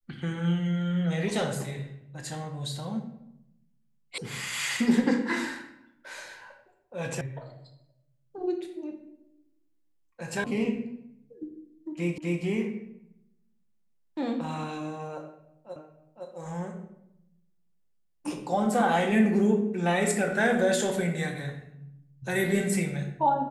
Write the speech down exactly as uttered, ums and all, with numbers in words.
हम्म, मेरी चांस थी। अच्छा, मैं पूछता हूँ। अच्छा। पूछ पूछ। अच्छा कि कि कि, कि आ, हम्म। आ, आ, आ, कौन सा आइलैंड ग्रुप लाइज करता है वेस्ट ऑफ इंडिया के अरेबियन सी में?